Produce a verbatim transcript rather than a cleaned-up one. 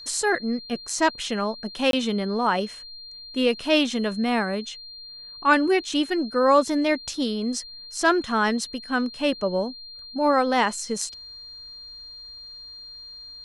certain exceptional occasion in life, the occasion of marriage, on which even girls in their teens sometimes become capable, more or less hysterical.